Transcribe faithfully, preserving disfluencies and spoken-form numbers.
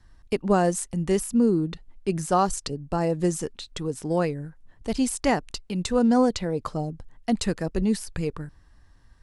It was in this mood, exhausted by a visit to his lawyer, that he stepped into a military club and took up a newspaper.